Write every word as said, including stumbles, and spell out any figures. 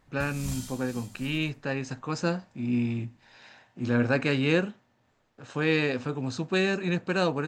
plan un poco de conquista y esas cosas. Y, y la verdad que ayer fue, fue como súper inesperado. Por